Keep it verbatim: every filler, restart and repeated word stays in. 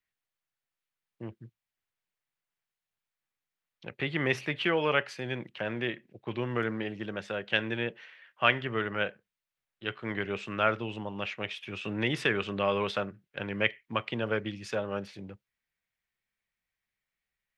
Hı hı. E, peki mesleki olarak senin kendi okuduğun bölümle ilgili mesela kendini hangi bölüme yakın görüyorsun? Nerede uzmanlaşmak istiyorsun? Neyi seviyorsun daha doğrusu sen? Hani mek makine ve bilgisayar mühendisliğinde.